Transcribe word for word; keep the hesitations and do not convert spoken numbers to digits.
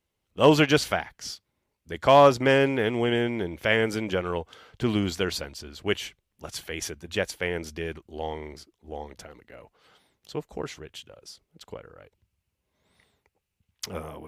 Those are just facts. They cause men and women and fans in general to lose their senses, which, let's face it, the Jets fans did long, long time ago. So, of course, Rich does. That's quite all right. Uh,